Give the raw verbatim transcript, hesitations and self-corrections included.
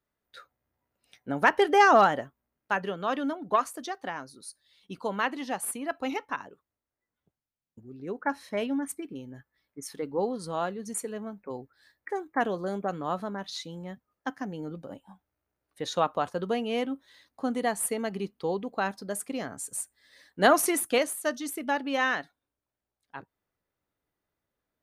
Não vai perder a hora. Padre Honório não gosta de atrasos. E comadre Jacira põe reparo. Engoliu o café e uma aspirina. Esfregou os olhos e se levantou, cantarolando a nova marchinha a caminho do banho. Fechou a porta do banheiro quando Iracema gritou do quarto das crianças. Não se esqueça de se barbear.